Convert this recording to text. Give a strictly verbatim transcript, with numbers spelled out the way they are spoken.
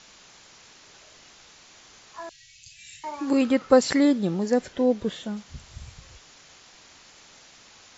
Выйдет последним из автобуса.